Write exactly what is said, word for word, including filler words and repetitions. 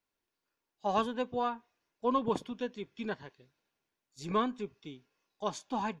সহজতে পোৱা কোনো বস্তুতে তৃপ্তি নাথাকে। যিমান তৃপ্তি কষ্টসাধ্য